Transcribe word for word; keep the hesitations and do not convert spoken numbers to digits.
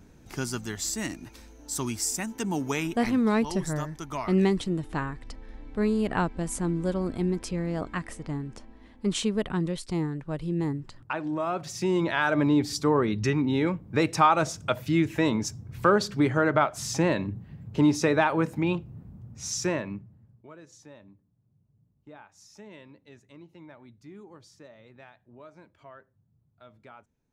because of their sin, so he sent them away. Let and him write to her and mention the fact, bringing it up as some little immaterial accident, and she would understand what he meant. I loved seeing Adam and Eve's story, didn't you? They taught us a few things. First, we heard about sin. Can you say that with me? Sin. What is sin? Yeah, sin is anything that we do or say that wasn't part of God's